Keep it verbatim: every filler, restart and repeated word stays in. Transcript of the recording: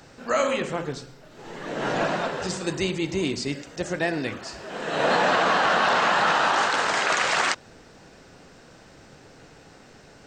Row, you fuckers. Just for the D V D, you see? Different endings.